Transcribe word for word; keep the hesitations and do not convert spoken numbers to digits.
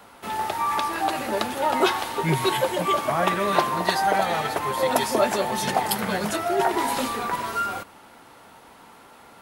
사람들이 너무 좋아한다. 아 이런 건 언제 살아가면서 볼 수 있겠어. 맞아. 언제 끝나고 있어.